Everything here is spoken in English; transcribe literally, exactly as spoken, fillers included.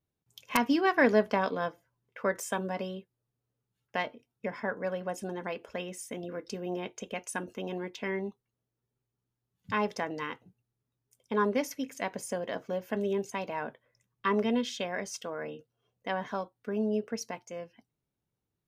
Have you ever lived out love towards somebody, but your heart really wasn't in the right place and you were doing it to get something in return? I've done that. And on this week's episode of Live from the Inside Out, I'm going to share a story that will help bring you perspective